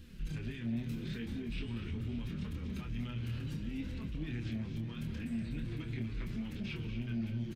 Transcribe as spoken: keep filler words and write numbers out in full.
هذه سيكون شغل الحكومه في الفتره القادمه لتطوير هذه المنظومه، يعني نتمكن من خلق مواطن شغل من النمو.